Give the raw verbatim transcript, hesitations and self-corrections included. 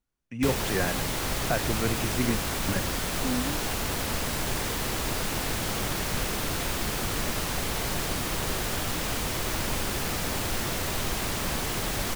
yoktu yani. Herkes böyle gizli gizli.